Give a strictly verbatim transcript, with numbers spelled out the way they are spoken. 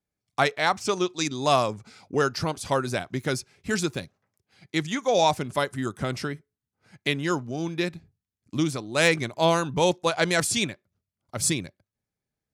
I absolutely love where Trump's heart is at, because here's the thing. If you go off and fight for your country and you're wounded, lose a leg, an arm, both, I mean, I've seen it. I've seen it.